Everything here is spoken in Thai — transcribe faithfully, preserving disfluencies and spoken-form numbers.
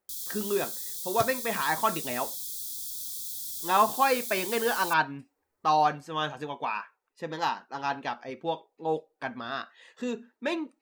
ครึ่งเรื่องเพราะว่าแม่งไปหาไอคอนดึกแล้วเงาค่อยไปเล่นเรื่องอังันตอนประมาณสามสิบกว่าใช่ไหมล่ะอังันกับไอพวกโลกกันมาคือแม่ง